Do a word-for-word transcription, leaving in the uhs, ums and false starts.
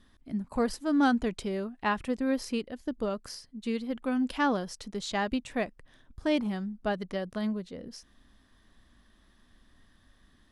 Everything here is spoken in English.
In the course of a month or two after the receipt of the books, Jude had grown callous to the shabby trick played him by the dead languages.